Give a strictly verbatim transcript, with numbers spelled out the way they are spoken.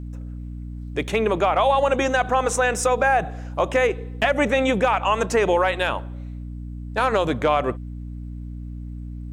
The kingdom of God. Oh, I want to be in that promised land so bad. Okay, everything you've got on the table right now. I don't know that God